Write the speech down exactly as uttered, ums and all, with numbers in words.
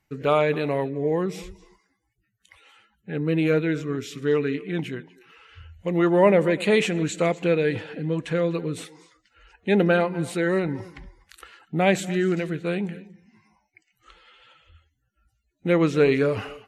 have died in our wars, and many others were severely injured. When we were on our vacation, we stopped at a, a motel that was in the mountains there, and nice view and everything. There was a uh,